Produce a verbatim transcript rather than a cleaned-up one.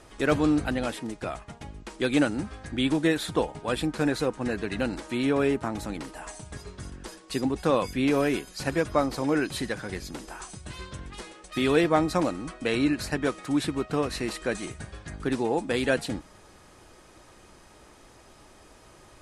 여러분 안녕하십니까? 여기는 미국의 수도 워싱턴에서 보내드리는 브이오에이 방송입니다. 지금부터 브이오에이 새벽 방송을 시작하겠습니다. 브이오에이 방송은 매일 새벽 두 시부터 세 시까지 그리고 매일 아침